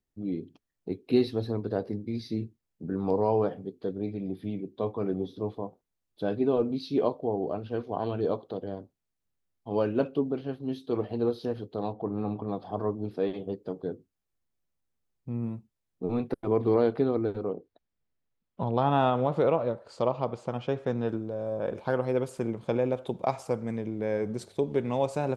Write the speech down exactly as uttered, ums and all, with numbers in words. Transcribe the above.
الكيس مثلا بتاعت البي سي، بالمراوح، بالتبريد اللي فيه، بالطاقة اللي بيصرفها. فأكيد هو البي سي أقوى، وأنا شايفه عملي أكتر يعني. هو اللابتوب أنا شايف ميزته الوحيدة بس هي في التنقل، إن أنا ممكن أتحرك بيه في أي حتة وكده. مم. وأنت برضو رأيك كده ولا إيه رأيك؟ والله انا موافق رايك الصراحه، بس انا شايف ان ال- الحاجه الوحيده بس اللي مخليه اللابتوب احسن من الديسكتوب ان هو سهل